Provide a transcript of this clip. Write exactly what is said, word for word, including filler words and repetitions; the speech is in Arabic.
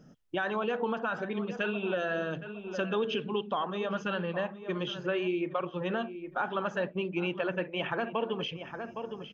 يعني وليكن مثلا على سبيل المثال آه، سندوتش الفول والطعميه مثلا هناك مش زي برضه هنا، باغلى مثلا اتنين جنيه تلاتة جنيه، حاجات برضه مش